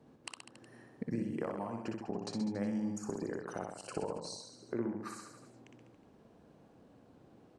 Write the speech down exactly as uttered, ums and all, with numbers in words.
The Allied reporting name for the aircraft was Ruth.